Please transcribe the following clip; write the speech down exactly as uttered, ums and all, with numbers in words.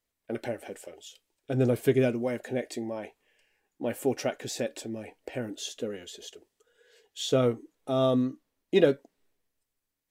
and a pair of headphones. And then I figured out a way of connecting my my four-track cassette to my parents' stereo system. So, um, you know,